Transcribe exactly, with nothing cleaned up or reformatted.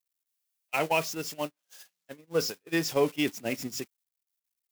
I watched this one. I mean, listen, it is hokey. It's nineteen sixty.